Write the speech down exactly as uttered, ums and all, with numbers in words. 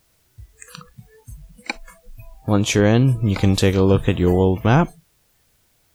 Once you're in, you can take a look at your world map.